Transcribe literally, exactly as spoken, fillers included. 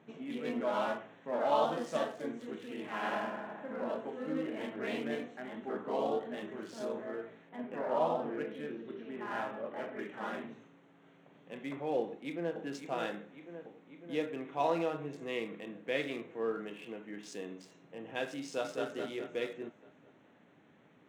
even God, for all the substance which we have, for food and raiment, and for gold and for silver, and for all the riches which we have of every kind. And behold, even at this time, ye have been calling on his name and begging for remission of your sins. And has he suffered that ye have begged in